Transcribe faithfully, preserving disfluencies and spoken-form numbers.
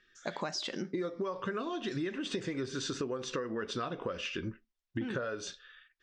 a question. You know, well, chronology, the interesting thing is this is the one story where it's not a question, because